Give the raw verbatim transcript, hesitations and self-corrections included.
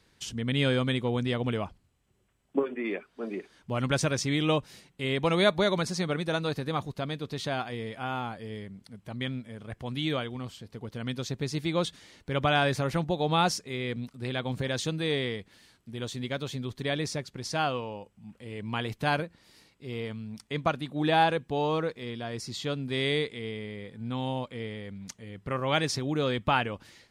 Bienvenido, Domenico, buen día, ¿cómo le va? Buen día, buen día. Bueno, un placer recibirlo. Eh, bueno, voy a, voy a comenzar, si me permite, hablando de este tema. Justamente usted ya eh, ha eh, también eh, respondido a algunos este, cuestionamientos específicos, pero para desarrollar un poco más, eh, desde la Confederación de, de los Sindicatos Industriales se ha expresado eh, malestar, eh, en particular por eh, la decisión de eh, no eh, eh, prorrogar el seguro de paro.